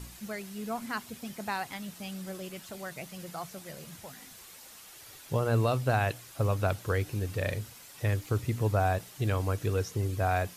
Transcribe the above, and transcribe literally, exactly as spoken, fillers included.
where you don't have to think about anything related to work, I think is also really important. Well, and I love that. I love that break in the day. And for people that, you know, might be listening that